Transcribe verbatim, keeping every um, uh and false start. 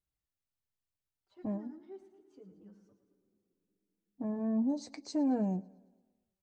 응. 최근에는 헬스 키친이었어. 음, 헬스키친은